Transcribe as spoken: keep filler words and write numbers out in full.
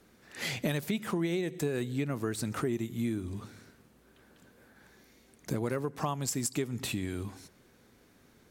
And if he created the universe and created you, that whatever promise he's given to you,